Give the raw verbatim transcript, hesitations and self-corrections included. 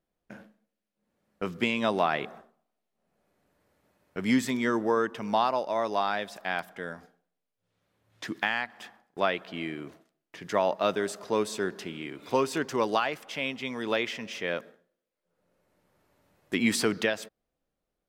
of being a light, of using your word to model our lives after, to act like you, to draw others closer to you, closer to a life-changing relationship that you so desperately